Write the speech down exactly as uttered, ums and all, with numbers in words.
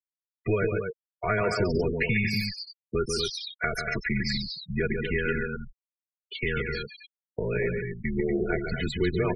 But I also want peace. Let's ask for peace yet again. Can't. Fine. We will have to just wait it out.